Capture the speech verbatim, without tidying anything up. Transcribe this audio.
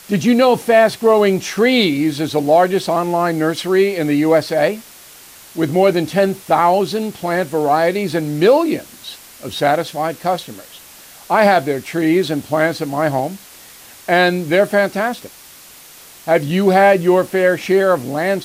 Did you know Fast Growing Trees is the largest online nursery in the U S A? With more than ten thousand plant varieties and millions of satisfied customers. I have their trees and plants at my home, and they're fantastic. Have you had your fair share of landscaping